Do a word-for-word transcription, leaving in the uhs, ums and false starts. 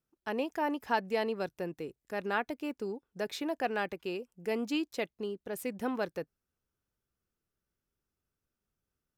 अनेकानि खाद्यानि वर्तन्ते कर्णाटके तु दक्षिणकर्णाटके गञ्जी चट्नी प्रसिद्धं वर्तते।